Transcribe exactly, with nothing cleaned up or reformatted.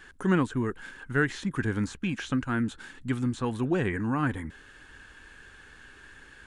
Criminals who are very secretive in speech sometimes give themselves away in writing.